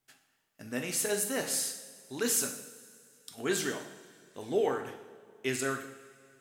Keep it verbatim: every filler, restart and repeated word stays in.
And then he says this, listen, O Israel, the Lord is our,